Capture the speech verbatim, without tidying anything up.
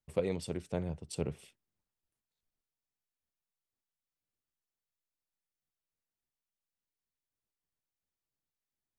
في اي مصاريف تانية هتتصرف.